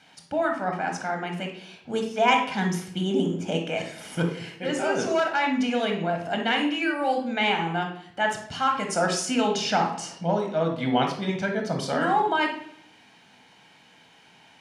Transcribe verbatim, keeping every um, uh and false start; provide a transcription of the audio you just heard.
It's bored for a fast car. Mike's like, with that comes speeding tickets. This is what I'm dealing with. A ninety-year-old man that's pockets are sealed shut. Well, uh, do you want speeding tickets? I'm sorry. No, Mike.